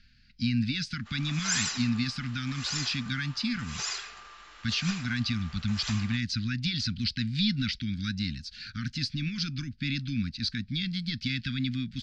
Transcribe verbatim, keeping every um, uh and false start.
И инвестор понимает, и инвестор в данном случае гарантирован. Почему гарантирован? Потому что он является владельцем, потому что видно, что он владелец. Артист не может вдруг передумать и сказать: нет, нет, нет, я этого не выпускаю.